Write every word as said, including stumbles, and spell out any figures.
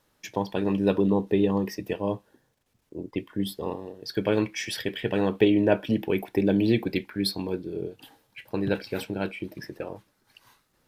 Je pense par exemple des abonnements payants, et cetera. Ou t'es plus dans... Est-ce que par exemple tu serais prêt par exemple à payer une appli pour écouter de la musique ou t'es plus en mode euh, je prends des applications gratuites, et cetera.